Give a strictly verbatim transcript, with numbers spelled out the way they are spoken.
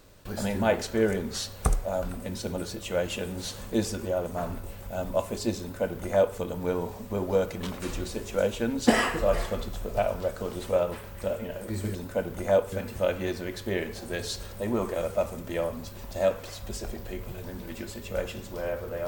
I mean, my experience um, in similar situations is that the Isle of Man um, office is incredibly helpful and will will work in individual situations. So I just wanted to put that on record as well, that, you know, it was incredibly helpful, twenty-five years of experience of this. They will go above and beyond to help specific people in individual situations wherever they are.